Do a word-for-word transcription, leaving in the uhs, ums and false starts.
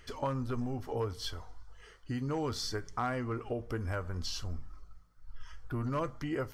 on the move also. He knows that I will open heaven soon. Do not be afraid.